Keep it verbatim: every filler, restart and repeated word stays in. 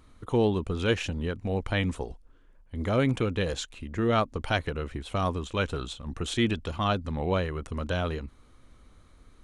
recall the possession yet more painful, and going to a desk he drew out the packet of his father's letters and proceeded to hide them away with the medallion.